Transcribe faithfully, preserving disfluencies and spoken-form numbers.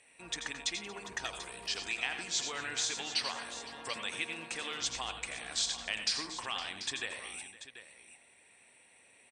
To continuing coverage of the Abby Zwerner civil trial from the Hidden Killers podcast and True Crime Today.